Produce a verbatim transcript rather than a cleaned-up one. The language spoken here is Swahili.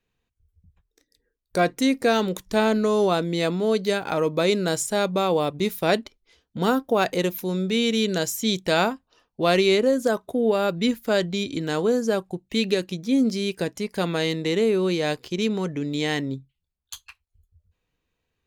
Katika mkutano wa mia moja arobaini na saba wa B F A D mwaka wa elfu mbili na sita, walieleza kuwa B F A D inaweza kupiga kijinji katika maendeleo ya kilimo duniani.